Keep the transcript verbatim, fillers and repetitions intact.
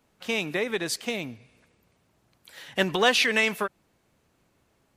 king. David is king. And bless your name for